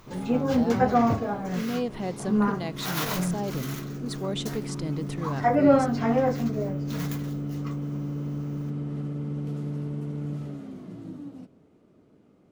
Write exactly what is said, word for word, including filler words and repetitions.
He may have had some connection with Poseidon, whose worship extended throughout Greece.